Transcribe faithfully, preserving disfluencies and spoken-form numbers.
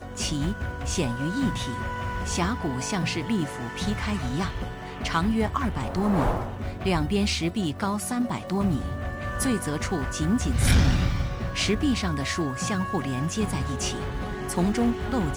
其显于一体，峡谷像是利斧劈开一样，长约二百多米，两边石壁高三百多米，最泽处仅仅四米，石壁上的树相互连接在一起，从中漏